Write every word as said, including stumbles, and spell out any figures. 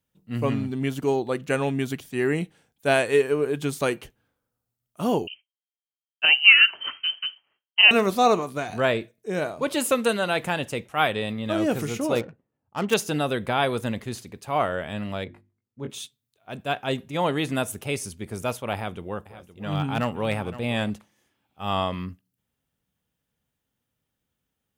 mm-hmm. from the musical, like general music theory, that it, it, it just like, oh, I never thought about that. Right. Yeah. Which is something that I kind of take pride in, you know, because oh, yeah, for it's sure. like, I'm just another guy with an acoustic guitar, and like, which I, that, I the only reason that's the case is because that's what I have to work with. You know, mm-hmm. I, I don't really have a band. Um,